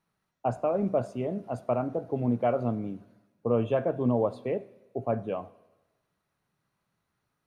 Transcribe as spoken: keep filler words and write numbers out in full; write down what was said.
Estava impacient esperant que et comunicares amb mi, però ja que tu no ho has fet, ho faig jo.